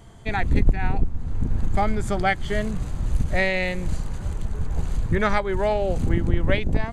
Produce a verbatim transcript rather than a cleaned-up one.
And I picked out from the selection, and you know how we roll, we, we rate them.